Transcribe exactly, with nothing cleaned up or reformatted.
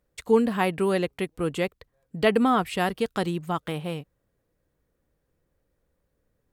چکنڈ hydro electric project Duduma آبشار کے قریب واقع ہے۔